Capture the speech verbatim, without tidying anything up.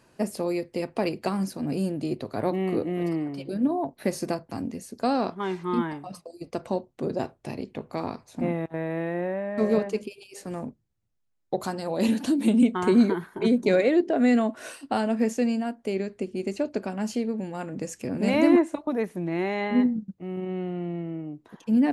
そう言ってやっぱり元祖のインディーとかロうック、アルタナティブんのフェスだったんですが、はい今はい。はそういったポップだったりとか、そのへ商業的え。にそのお金を得るためにっあていうは利益をは。得るための、あのフェスになっているって聞いてちょっと悲しい部分もあるんですけどね。でも、ねえ、そうですね。うん、うーん。気にな